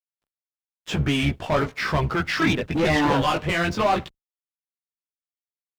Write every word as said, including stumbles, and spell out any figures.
to be part of Trunk or Treat. I think yeah. that's what a lot of parents and a lot of